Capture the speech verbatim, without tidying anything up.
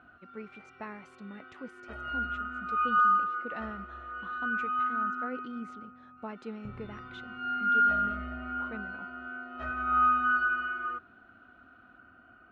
A briefless barrister might twist his conscience into thinking that he could earn a hundred pounds very easily by doing a good action and giving me, criminal,